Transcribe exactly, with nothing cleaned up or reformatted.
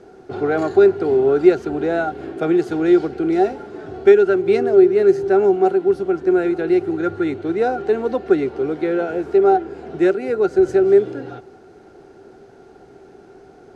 El programa Puente, hoy día Seguridad, Familia, Seguridad y Oportunidades, pero también hoy día necesitamos más recursos para el tema de habitabilidad, que es un gran proyecto. Hoy día tenemos dos proyectos, lo que era el tema de riego esencialmente,